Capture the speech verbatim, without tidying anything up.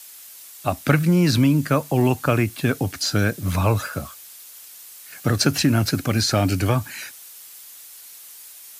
A první zmínka o lokalitě obce Valcha. V roce třináct set padesát dva